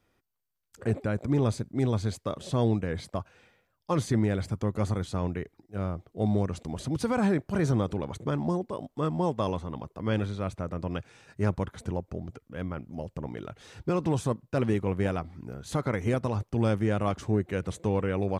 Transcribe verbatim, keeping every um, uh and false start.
että, että millaisesta soundeista Anssin mielestä tuo kasarisoundi ää, on muodostumassa. Mutta se verran pari sanaa tulevasta. Mä en malta, mä en malta olla sanomatta. Mä einasin säästää tämän tonne ihan podcastin loppuun, mutta en mä malttanut millään. Meillä on tulossa tällä viikolla vielä Sakari Hietala tulee vieraaksi, huikeita storya luvassa.